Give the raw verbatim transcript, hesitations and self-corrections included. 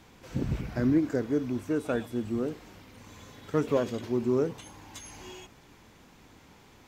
hammering करके दूसरे side से जो है थ्रस्ट वाशर को जो है